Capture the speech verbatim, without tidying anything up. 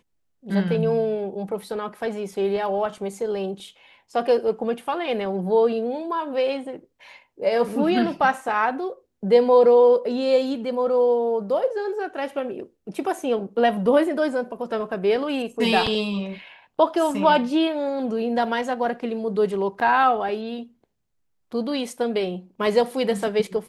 Já tem Hum. um, um profissional que faz isso, ele é ótimo, excelente. Só que, eu- como eu te falei, né? Eu vou em uma vez. Eu fui ano passado, demorou. E aí demorou dois anos atrás pra mim. Tipo assim, eu levo dois em dois anos pra cortar meu cabelo e cuidar. Sim, Porque eu vou sim. adiando, ainda mais agora que ele mudou de local, aí tudo isso também. Mas eu fui dessa vez que eu